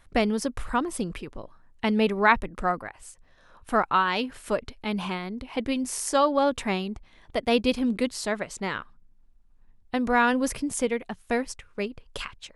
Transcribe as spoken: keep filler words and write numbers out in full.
Ben was a promising pupil and made rapid progress, for eye, foot, and hand had been so well trained that they did him good service now. And Brown was considered a first-rate catcher.